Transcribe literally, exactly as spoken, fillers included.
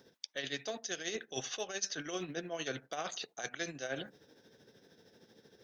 Elle est enterrée au Forest Lawn Memorial Park à Glendale.